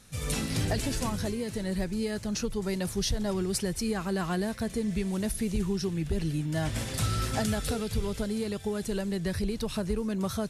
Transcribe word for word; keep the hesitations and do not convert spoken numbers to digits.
الكشف عن خلية إرهابية تنشط بين فوشانا والوسلاتية على علاقة بمنفذ هجوم برلين. النقابة الوطنية لقوات الأمن الداخلي تحذر من مخاطر